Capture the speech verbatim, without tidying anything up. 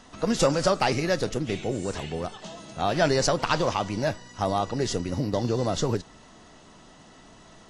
咁上臂手大起咧，就準備保護個頭部啦。啊，因為你隻手打咗落下邊咧，係嘛？咁你上邊空擋咗噶嘛，所以佢。